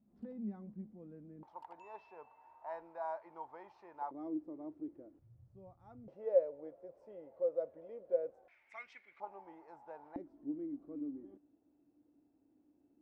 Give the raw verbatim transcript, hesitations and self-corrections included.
train young people in entrepreneurship and uh, innovation around South Africa. So I'm here with the T because I believe that township economy is the next booming economy.